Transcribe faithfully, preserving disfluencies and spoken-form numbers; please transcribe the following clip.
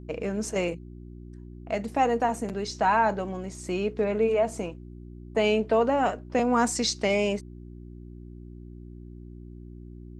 Eu não sei. É diferente assim do estado, do município, ele assim tem toda tem uma assistência